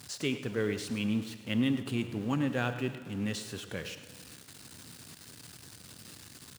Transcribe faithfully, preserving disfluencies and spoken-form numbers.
state the various meanings, and indicate the one adopted in this discussion.